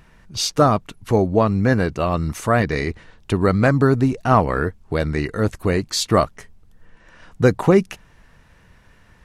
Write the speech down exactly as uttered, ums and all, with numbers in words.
stopped for one minute on Friday to remember the hour when the earthquake struck. The quake